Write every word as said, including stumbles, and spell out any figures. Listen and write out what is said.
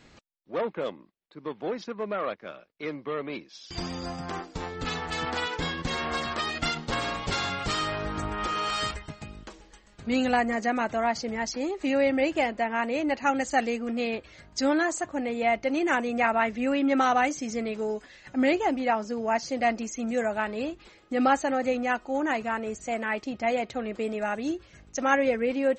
Welcome to the Voice of America in Burmese.မင်္ဂလာညချမ်းပါသောရရှင်များရှင် ဗွီအိုအေ အမေရိကန်အသံကနေ၂၀၂၄ခုနှစ်ဇွန်လ၁၇ရက်တနင်္လာနေ့ညပိုင်း ဗွီအိုအေမြန်မာပိုင်းစီစဉ်တွေကိုအမေရိကန်ပြည်ထောင်စုဝါရှင်တန်ဒီစီမြို့တော်ကနေမြန်မာစံတော်ချိန်ည၉နာရီကနေ၁၀နာရီထိတိုက်ရိုက်ထုတ်လွှင့်ပေးနေပါပြီ။ကျမတို့ရဲ့ Radio